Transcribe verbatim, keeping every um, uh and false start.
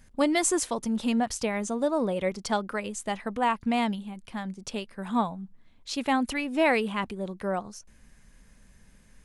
When Missus Fulton came upstairs a little later to tell Grace that her black mammy had come to take her home, she found three very happy little girls.